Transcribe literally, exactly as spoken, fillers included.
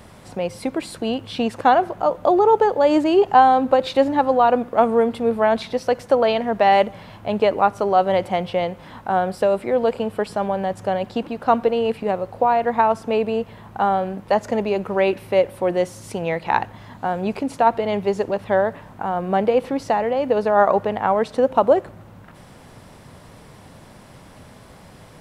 May's super sweet. She's kind of a, a little bit lazy, um, but she doesn't have a lot of, of room to move around. She just likes to lay in her bed and get lots of love and attention. Um, so if you're looking for someone that's going to keep you company, if you have a quieter house maybe, um, that's going to be a great fit for this senior cat. Um, you can stop in and visit with her um, Monday through Saturday. Those are our open hours to the public.